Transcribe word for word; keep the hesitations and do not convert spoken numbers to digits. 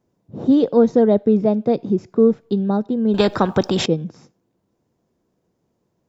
He also represented his school in multimedia competitions.